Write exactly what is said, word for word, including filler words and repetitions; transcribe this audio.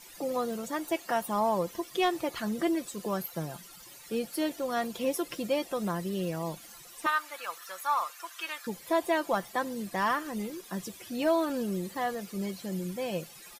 공원으로 산책 가서 토끼한테 당근을 주고 왔어요. 일주일 동안 계속 기대했던 날이에요. 사람들이 없어서 토끼를 독차지하고 왔답니다 하는 아주 귀여운 사연을 보내주셨는데